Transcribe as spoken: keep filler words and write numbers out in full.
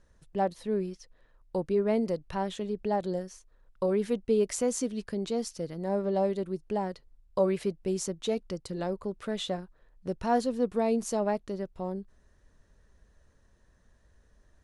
blood through it, or be rendered partially bloodless, or if it be excessively congested and overloaded with blood, or if it be subjected to local pressure, the part of the brain so acted upon